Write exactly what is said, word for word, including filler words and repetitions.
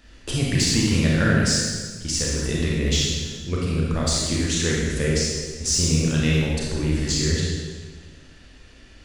"Can't be speaking in earnest," he said with indignation, looking the prosecutor straight in the face and seeming unable to believe his ears.